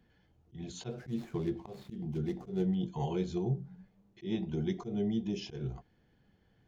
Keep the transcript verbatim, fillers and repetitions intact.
Il s'appuie sur les principes de l'économie en réseau et de l'économie d'échelle.